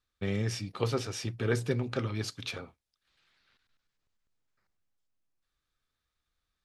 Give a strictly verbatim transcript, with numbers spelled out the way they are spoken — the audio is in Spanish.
Es y cosas así, pero este nunca lo había escuchado.